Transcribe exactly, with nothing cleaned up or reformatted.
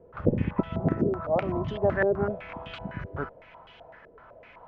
gerade niedriger werden.